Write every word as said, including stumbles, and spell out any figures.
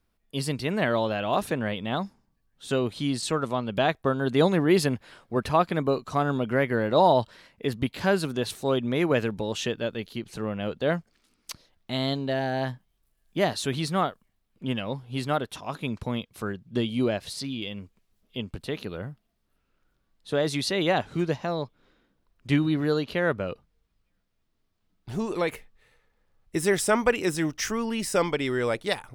isn't in there all that often right now. So he's sort of on the back burner. The only reason we're talking about Conor McGregor at all is because of this Floyd Mayweather bullshit that they keep throwing out there. And, uh, yeah, so he's not, you know, he's not a talking point for the U F C in in particular. So as you say, yeah, who the hell do we really care about? Who, like, is there somebody, is there truly somebody where you're like, yeah,